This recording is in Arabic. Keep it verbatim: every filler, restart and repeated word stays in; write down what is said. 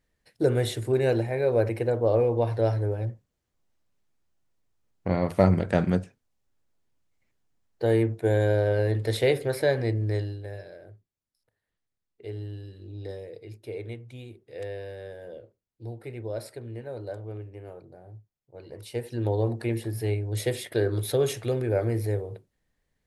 لما يشوفوني ولا حاجة، وبعد كده بقرب واحدة واحدة معاهم. اه فاهمك عامة. طيب آه، انت شايف مثلا ان ال ال الكائنات دي آه، ممكن يبقوا اذكى مننا ولا اغبى مننا، ولا ولا انت شايف الموضوع ممكن يمشي ازاي، وشايف شكل متصور شكلهم بيبقى عامل ازاي برضه؟